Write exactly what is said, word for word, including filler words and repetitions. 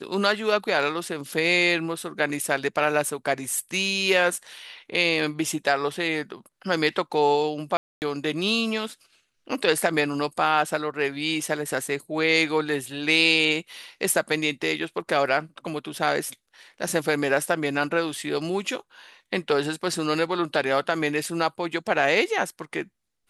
Uno ayuda a cuidar a los enfermos, organizarle para las Eucaristías, eh, visitarlos. Eh, a mí me tocó un pabellón de niños, entonces también uno pasa, los revisa, les hace juegos, les lee, está pendiente de ellos porque ahora, como tú sabes, las enfermeras también han reducido mucho. Entonces, pues uno en el voluntariado también es un apoyo para ellas, porque